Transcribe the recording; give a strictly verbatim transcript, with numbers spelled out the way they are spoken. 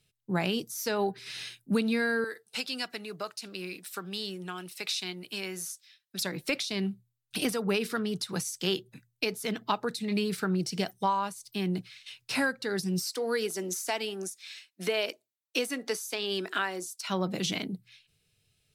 right? So when you're picking up a new book, to me, for me, nonfiction is, I'm sorry, fiction is a way for me to escape. It's an opportunity for me to get lost in characters and stories and settings that isn't the same as television.